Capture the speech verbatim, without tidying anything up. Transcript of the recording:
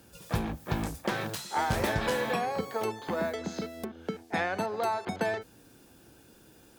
I am an echoplex, analog.